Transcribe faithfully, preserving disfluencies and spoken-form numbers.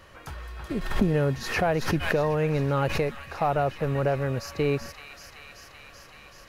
you know, just try to keep going and not get caught up in whatever mistakes